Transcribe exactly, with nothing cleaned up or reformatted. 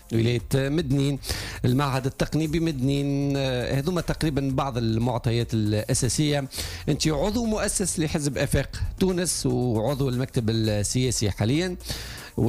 ولاية مدنين، المعهد التقني بمدنين. هذوما تقريبا بعض المعطيات الأساسية. أنت عضو مؤسس لحزب آفاق تونس وعضو المكتب السياسي حاليا.